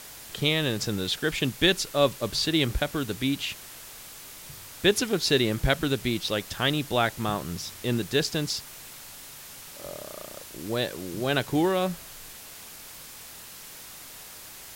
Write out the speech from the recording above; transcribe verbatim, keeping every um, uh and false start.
can, and it's in the description. Bits of obsidian pepper the beach. Bits of obsidian pepper the beach like tiny black mountains. In the distance, uh, Wenakura.